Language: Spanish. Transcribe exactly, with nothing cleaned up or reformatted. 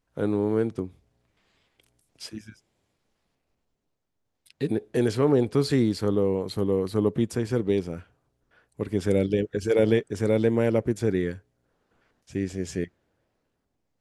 en un momento. Sí, sí. En, en ese momento sí, solo, solo, solo pizza y cerveza, porque ese era el, le- ese era el, ese era el lema de la pizzería. Sí, sí, sí.